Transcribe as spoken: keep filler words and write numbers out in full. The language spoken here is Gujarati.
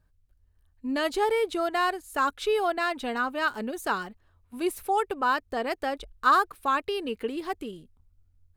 નજરે જોનાર સાક્ષીઓના જણાવ્યા અનુસાર, વિસ્ફોટ બાદ તરત જ આગ ફાટી નીકળી હતી.